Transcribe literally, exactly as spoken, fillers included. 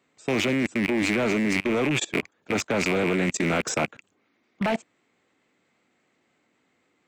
Солжаніцын быў звязаны з Беларуссю, расказвае Валянціна Аксак. Баць